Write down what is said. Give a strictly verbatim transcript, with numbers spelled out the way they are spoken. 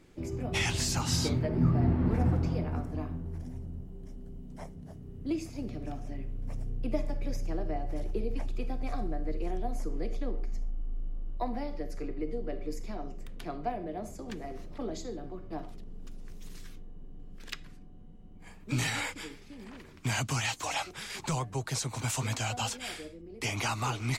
Elsas. Skriv den själv och rapportera andra. Lystring, kamrater. I detta pluskalla väder är det viktigt att ni använder era ransoner klokt. Om vädret skulle bli dubbel plus kallt kan värmeransoner hålla kylan borta. Nu har jag börjat på den. Dagboken som kommer få mig dödad. Det är en gammal, mycket